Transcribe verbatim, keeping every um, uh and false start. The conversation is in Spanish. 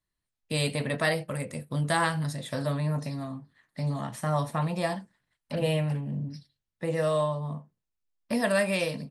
que te prepares porque te juntás, no sé, yo el domingo tengo, tengo asado familiar, em, pero es verdad que